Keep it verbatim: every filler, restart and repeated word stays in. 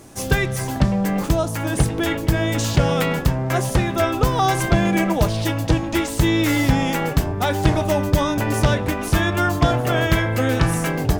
States across this big nation, I see the laws made in Washington, D C I think of the ones I consider my favorites,